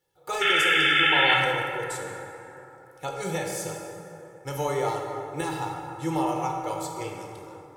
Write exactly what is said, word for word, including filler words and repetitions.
Kaiken sen, mitä Jumala on heidät kutsunut. Ja yhdessä me voidaan nähdä Jumalan rakkaus ilmentyä.